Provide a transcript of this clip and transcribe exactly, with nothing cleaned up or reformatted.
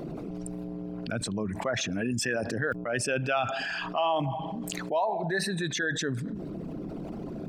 That's a loaded question. I didn't say that to her. I said, uh, um, well, this is a church of